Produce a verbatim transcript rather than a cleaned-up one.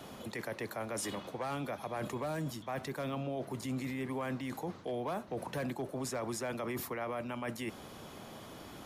nteekateeka zino kubanga abantu bangi baateekangamu okujingirira ebiwandiiko oba okutandika okubuzaabuza nga beefuula bannamagye.